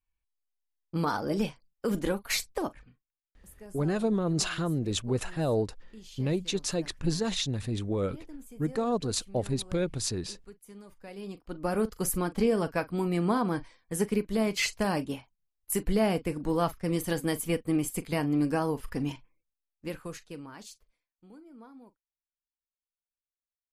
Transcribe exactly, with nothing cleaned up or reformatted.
Мало ли, вдруг шторм. Whenever man's hand is withheld, nature takes possession of his work, regardless of his purposes. Подтянув колени к подбородку, смотрела, как муми-мама закрепляет штаги, цепляет их булавками с разноцветными стеклянными головками. Верхушки мачт муми-маму